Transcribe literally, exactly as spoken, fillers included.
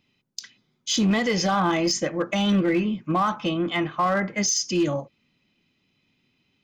She met his eyes that were angry, mocking, and hard as steel.